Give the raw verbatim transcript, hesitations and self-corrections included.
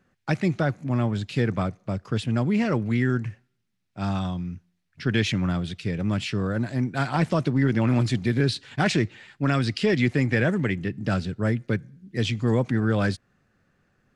I think back when I was a kid about, about Christmas. Now we had a weird um, tradition when I was a kid. I'm not sure. And, and I, I thought that we were the only ones who did this. Actually, when I was a kid, you think that everybody did, does it, right? But as you grow up, you realize